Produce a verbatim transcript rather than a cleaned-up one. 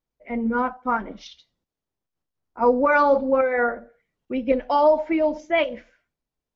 and not punished. A world where we can all feel safe